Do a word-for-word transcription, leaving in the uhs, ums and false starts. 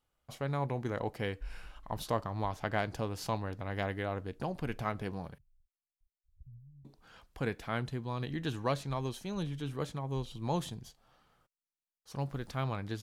right now. Don't be like, okay, I'm stuck on Moss. I got until the summer, then I got to get out of it. Don't put a timetable on it. Put a timetable on it. You're just rushing all those feelings. You're just rushing all those emotions. So don't put a time on it. Just